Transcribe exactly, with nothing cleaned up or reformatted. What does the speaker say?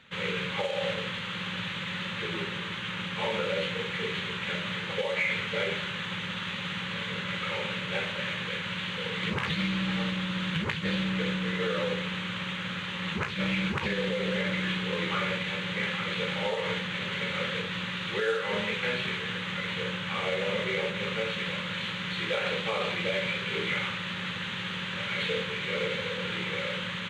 made call to on the national case of Captain Quashin Bank. I call him that man. So, it's been pretty early. Discussion of the answers. Well, you might have come again. I said, all right. I said, we're on the offensive here. I said, I want to be on the offensive on this. See, that's a positive action too, John. And I said, the, uh, the, uh,